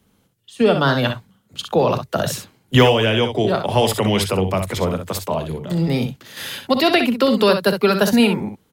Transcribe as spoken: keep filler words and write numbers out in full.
syömään ja skoolattaisiin. Joo, ja joku ja hauska muistelupätkä soitettaisiin taajuudella. Niin. Mutta jotenkin tuntuu, että kyllä tässä niin